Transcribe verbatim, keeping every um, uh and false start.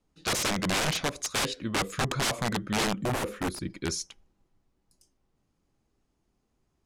dass ein Gemeinschaftsrecht über Flughafengebühren überflüssig ist.